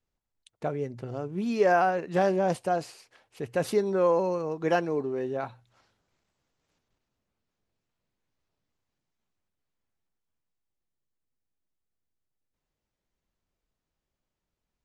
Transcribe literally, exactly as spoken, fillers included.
Está bien, todavía ya, ya estás, se está haciendo gran urbe ya.